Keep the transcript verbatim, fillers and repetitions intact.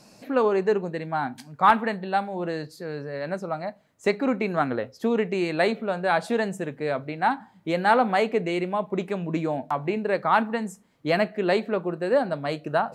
லைஃப்பில் ஒரு இது இருக்கும் தெரியுமா, கான்ஃபிடென்ட் இல்லாமல் ஒரு என்ன சொல்லுவாங்க செக்யூரிட்டின்வாங்களே, ஸ்டூரிட்டி லைஃப்பில் வந்து அஷூரன்ஸ் இருக்குது அப்படின்னா என்னால் மைக்கை தைரியமாக பிடிக்க முடியும் அப்படின்ற கான்ஃபிடென்ஸ் எனக்கு லைஃப்பில் கொடுத்தது அந்த மைக்கு தான்.